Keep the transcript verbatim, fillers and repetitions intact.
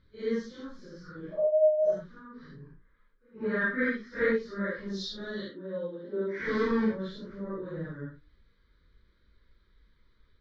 It is just as good as a fountain, giving it a free space where it can spread at will with no training or support whatever.